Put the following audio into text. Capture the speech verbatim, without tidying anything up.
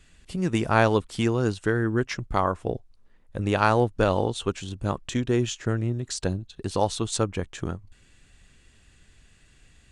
King of the Isle of Kela is very rich and powerful, and the Isle of Bells, which is about two days' journey in extent, is also subject to him.